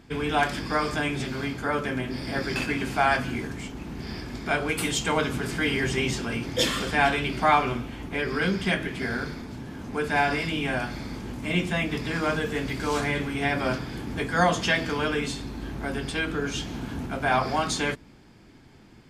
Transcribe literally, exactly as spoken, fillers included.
We like to grow things and regrow them in every three to five years. But we can store them for three years easily without any problem at room temperature, without any uh, anything to do other than to go ahead. We have a, the girls check the lilies or the tubers about once every